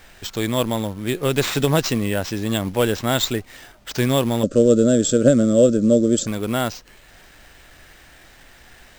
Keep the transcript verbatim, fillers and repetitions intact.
Što i normalno, ovdje su se domaćini, ja se izvinjam, bolje snašli, što i normalno provode najviše vremena ovdje, mnogo više nego nas.